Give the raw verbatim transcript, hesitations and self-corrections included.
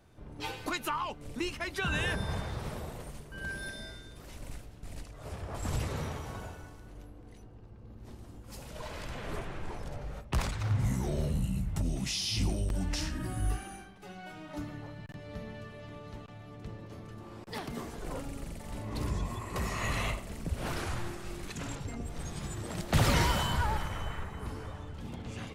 快走，离开这里！永不休止。